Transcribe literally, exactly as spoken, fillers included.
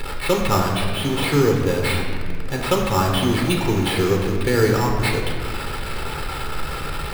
Sometimes she was sure of this, and sometimes she was equally sure of the very opposite.